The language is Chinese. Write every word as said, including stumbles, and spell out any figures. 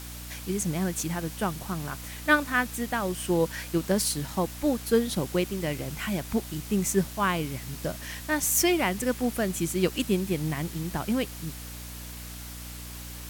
有些什么样的其他的状况啦，让他知道说有的时候不遵守规定的人他也不一定是坏人的。那虽然这个部分其实有一点点难引导，因为